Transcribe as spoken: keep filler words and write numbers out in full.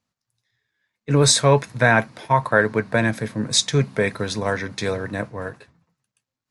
It was hoped that Packard would benefit from Studebaker's larger dealer network.